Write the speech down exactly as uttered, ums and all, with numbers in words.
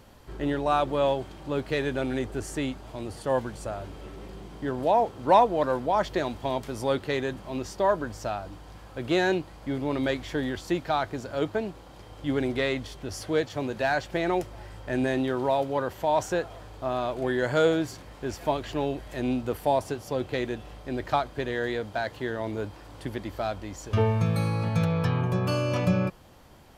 and your live well located underneath the seat on the starboard side. Your raw water washdown pump is located on the starboard side. Again, you would want to make sure your seacock is open. You would engage the switch on the dash panel, and then your raw water faucet uh, or your hose is functional, and the faucet's located in the cockpit area back here on the two fifty-five D C.